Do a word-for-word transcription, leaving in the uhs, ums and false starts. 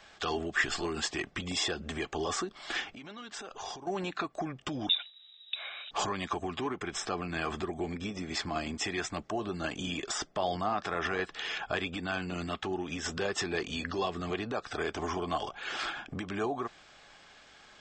в общей сложности пятьдесят две полосы, именуется «Хроника культуры». Хроника культуры, представленная в другом гиде, весьма интересно подана и сполна отражает оригинальную натуру издателя и главного редактора этого журнала. Библиограф